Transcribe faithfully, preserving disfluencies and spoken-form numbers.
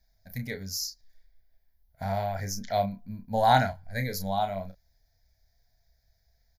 I think it was uh, his um, Milano. I think it was Milano.